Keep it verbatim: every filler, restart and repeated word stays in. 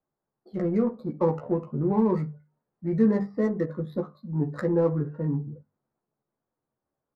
Thiriot, qui, entre autres louanges, lui donna celle d'être sorti d'une très noble famille.